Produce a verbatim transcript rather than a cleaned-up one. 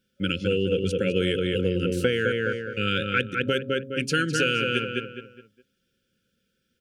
I'm in a hole that was probably a little unfair. Uh, I, but, but in terms of...